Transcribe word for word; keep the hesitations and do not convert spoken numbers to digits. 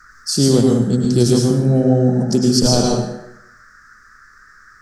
Sí, bueno, empiezo como a utilizar